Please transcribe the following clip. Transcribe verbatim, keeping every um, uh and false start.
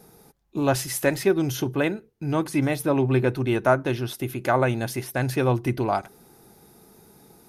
L'assistència d'un suplent no eximeix de l'obligatorietat de justificar la inassistència del titular.